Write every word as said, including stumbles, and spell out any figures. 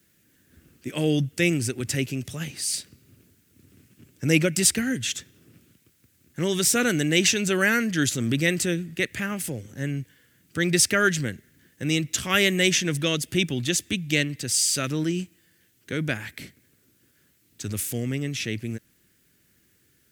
the old things that were taking place. And they got discouraged. And all of a sudden, the nations around Jerusalem began to get powerful and bring discouragement. And the entire nation of God's people just began to subtly go back to the forming and shaping.